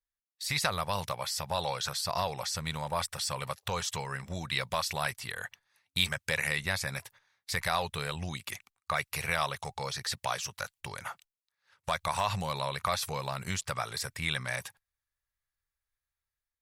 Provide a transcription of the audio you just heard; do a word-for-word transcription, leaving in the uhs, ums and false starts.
Sisällä valtavassa valoisassa aulassa minua vastassa olivat Toy Storyn Woody ja Buzz Lightyear, ihmeperheen jäsenet sekä autojen Luigi, kaikki reaalikokoisiksi paisutettuina. Vaikka hahmoilla oli kasvoillaan ystävälliset ilmeet,